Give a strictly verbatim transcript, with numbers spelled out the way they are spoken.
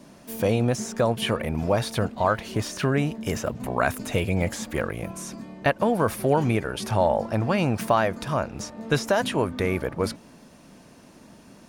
Famous sculpture in Western art history is a breathtaking experience. At over four meters tall and weighing five tons, the Statue of David was